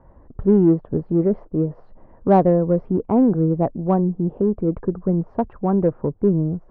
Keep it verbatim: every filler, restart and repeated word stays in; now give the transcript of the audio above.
Pleased was Eurystheus, rather was he angry that one he hated could win such wonderful things.